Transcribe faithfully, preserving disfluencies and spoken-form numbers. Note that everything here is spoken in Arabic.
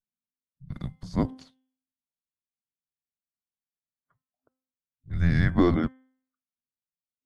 بالظبط. ليه ايه بقى؟ ليه؟